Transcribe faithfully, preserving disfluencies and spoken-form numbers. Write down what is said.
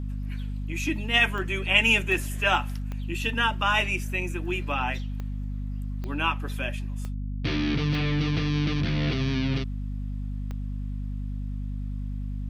You should never do any of this stuff. You should not buy these things that we buy. We're not professionals.